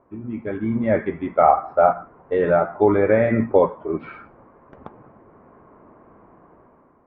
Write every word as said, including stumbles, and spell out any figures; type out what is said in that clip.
L'unica linea che vi passa è la Coleraine-Portrush.